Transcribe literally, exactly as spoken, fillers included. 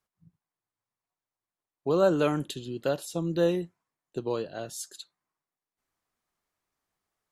Will I learn to do that someday? the boy asked.